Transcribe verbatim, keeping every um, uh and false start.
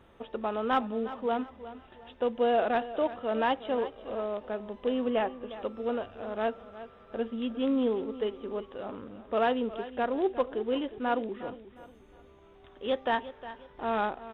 чтобы оно набухло, чтобы росток начал э, как бы появляться, чтобы он раз, разъединил вот эти вот э, половинки скорлупок и вылез наружу. Это э,